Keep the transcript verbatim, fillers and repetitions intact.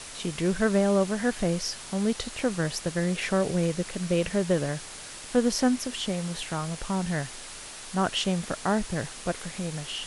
She drew her veil over her face, only to traverse the very short way that conveyed her thither, for the sense of shame was strong upon her. Not shame for Arthur, but for Hamish.